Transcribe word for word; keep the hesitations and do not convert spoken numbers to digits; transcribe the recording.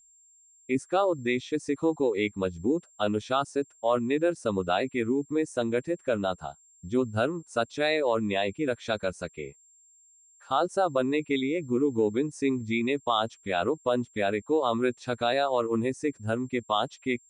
इसका उद्देश्य सिखों को एक मजबूत, अनुशासित और निडर समुदाय के रूप में संगठित करना था, जो धर्म, सच्चाई और न्याय की रक्षा कर सके। खालसा बनने के लिए गुरु गोबिंद सिंह जी ने पांच प्यारों पंच प्यारे को अमृत छकाया और उन्हें सिख धर्म के पांच के